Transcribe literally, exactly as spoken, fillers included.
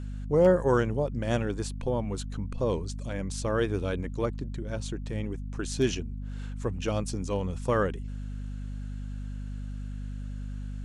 Where or in what manner this poem was composed, I am sorry that I neglected to ascertain with precision from Johnson's own authority.